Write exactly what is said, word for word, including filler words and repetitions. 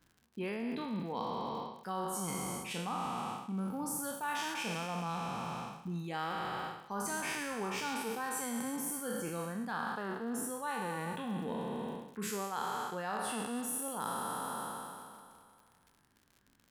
别人问我高进什么？你们公司发生什么了吗？李阳，好像是我上次发现公司的几个文档被公司外的人动过。不说了，我要去公司了。